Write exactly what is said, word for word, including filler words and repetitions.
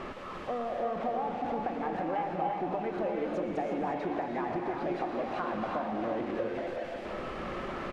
เออเออเพราะว่ากูแต่งงานครั้งแรกเนาะกูก็ไม่เคยสนใจลายชุดแต่งงานที่กูเคยขับรถผ่านมาก่อนเลย